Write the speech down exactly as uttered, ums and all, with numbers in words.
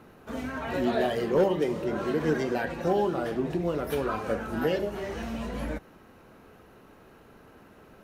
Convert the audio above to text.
Y la, el orden, que incluye desde la cola, el último de la cola hasta el primero,